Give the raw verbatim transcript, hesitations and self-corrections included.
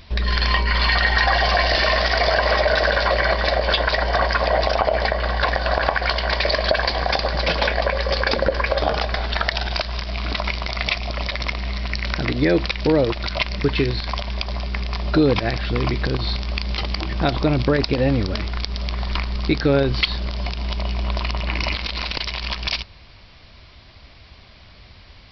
The yoke broke, which is good actually, because I was going to break it anyway, because